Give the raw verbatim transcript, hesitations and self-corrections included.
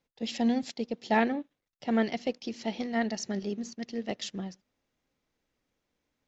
Durch vernünftige Planung kann man effektiv verhindern, dass man Lebensmittel wegschmeißt.